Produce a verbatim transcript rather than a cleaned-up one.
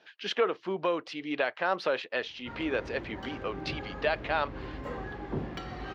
just go to fubo t v dot com slash S G P. That's F U B O T V dot com.